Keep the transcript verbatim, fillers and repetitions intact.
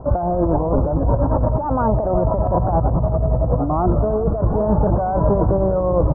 बहुत गलत। क्या मांग करोगे सर सरकार? मांग तो ये करते हैं सरकार से कि वो